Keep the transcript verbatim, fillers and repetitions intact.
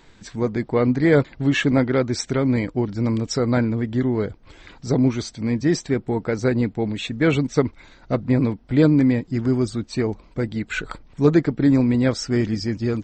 Владыку Андрея высшей награды страны орденом Национального героя за мужественные действия по оказанию помощи беженцам, обмену пленными и вывозу тел погибших. Владыка принял меня в своей резиденции